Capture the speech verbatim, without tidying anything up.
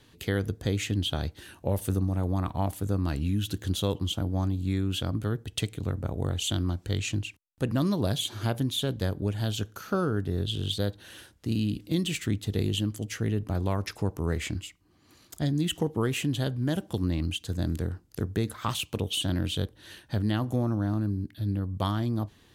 care of the patients. I offer them what I want to offer them. I use the consultants I want to use. I'm very particular about where I send my patients. But nonetheless, having said that, what has occurred is, is that the industry today is infiltrated by large corporations. And these corporations have medical names to them. They're, they're big hospital centers that have now gone around and, and they're buying up